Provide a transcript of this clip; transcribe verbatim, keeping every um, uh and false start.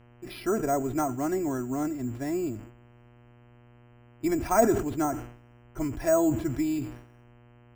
make sure that I was not running or had run in vain. Even Titus was not compelled to be